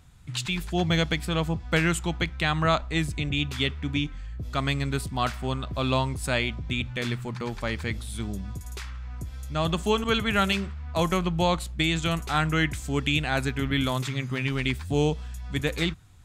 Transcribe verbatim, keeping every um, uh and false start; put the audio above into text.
sixty-four megapixel of a periscopic camera is indeed yet to be coming in the smartphone alongside the telephoto five X zoom. Now the phone will be running out of the box based on Android fourteen, as it will be launching in twenty twenty-four with the L